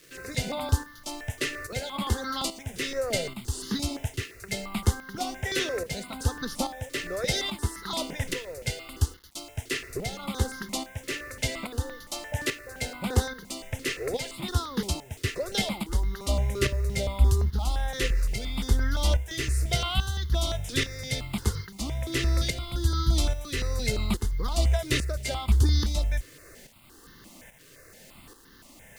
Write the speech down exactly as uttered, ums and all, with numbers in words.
People, wir haben nothing here. See, no deal. Esta parte está no is all people. Bueno, más. Watch me now. Go now. Long, long, long, long time. We love this my country. You, you, you, you, you. Right, Mister Champion.